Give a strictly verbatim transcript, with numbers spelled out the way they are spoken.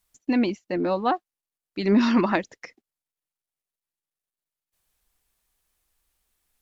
İkisini mi istemiyorlar? Bilmiyorum artık.